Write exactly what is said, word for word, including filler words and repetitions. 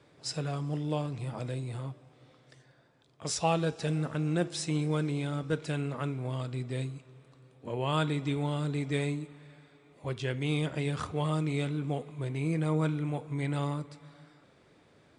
سلام الله عليها أصالة عن نفسي ونيابة عن والدي ووالد والدي وجميع إخواني المؤمنين والمؤمنات